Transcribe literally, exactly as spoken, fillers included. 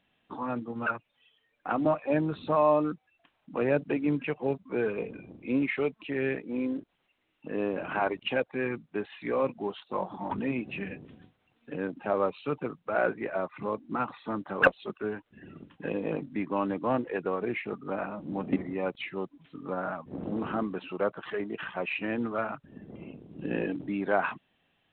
خواهند. اما امسال باید بگیم که خب این شد که این حرکت بسیار گستاخانه‌ای که توسط بعضی افراد مخصوصا توسط بیگانگان اداره شد و مدیریت شد و اون هم به صورت خیلی خشن و بیرحم